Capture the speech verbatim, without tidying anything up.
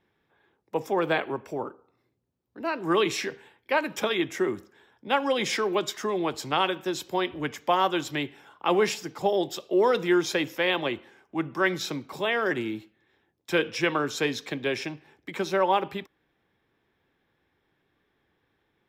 before that report. We're not really sure. Got to tell you the truth. Not really sure what's true and what's not at this point, which bothers me. I wish the Colts or the Irsay family would bring some clarity to Jim Irsay's condition, because there are a lot of people